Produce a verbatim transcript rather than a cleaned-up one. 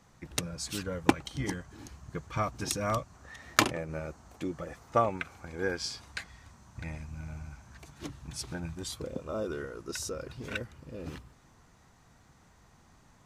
You put a screwdriver like here, you could pop this out and uh, do it by thumb like this, and, uh, and spin it this way on either this side here, and